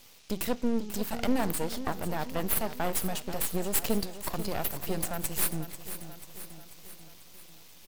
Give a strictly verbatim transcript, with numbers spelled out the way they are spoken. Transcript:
Die Krippen, die verändern sich auch in der Adventszeit, weil zum Beispiel das Jesuskind kommt ja erst am vierundzwanzigsten